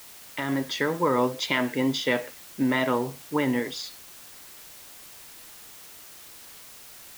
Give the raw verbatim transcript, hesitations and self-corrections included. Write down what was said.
Amateur World Championship medal winners.